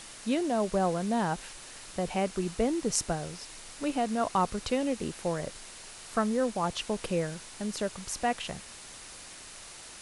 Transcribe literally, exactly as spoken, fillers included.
You know well enough that had we been disposed, we had no opportunity for it, from your watchful care and circumspection.